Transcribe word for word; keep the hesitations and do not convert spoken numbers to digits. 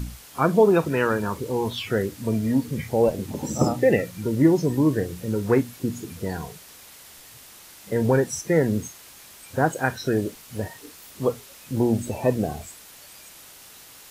I'm holding up an arrow right now to illustrate when you control it and uh-huh. spin it, the wheels are moving and the weight keeps it down. And when it spins, that's actually the, what moves the head mass.